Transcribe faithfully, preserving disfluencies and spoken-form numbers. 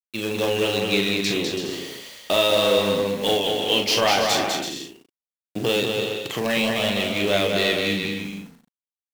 even gonna really get into, um, or, or try to. But Kareem Hunt, if you out there, if you